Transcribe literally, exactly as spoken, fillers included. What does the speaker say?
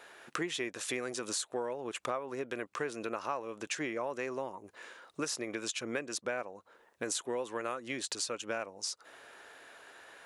Appreciate the feelings of the squirrel, which probably had been imprisoned in a hollow of the tree all day long, listening to this tremendous battle, and squirrels were not used to such battles.